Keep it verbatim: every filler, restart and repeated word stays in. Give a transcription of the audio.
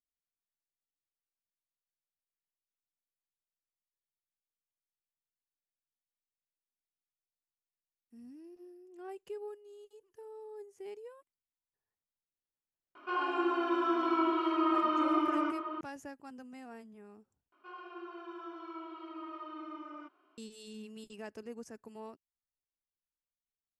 Mm, ay, qué bonito. ¿En serio? Ay, no. Ay, yo creo que pasa cuando me baño. Y mi gato le gusta como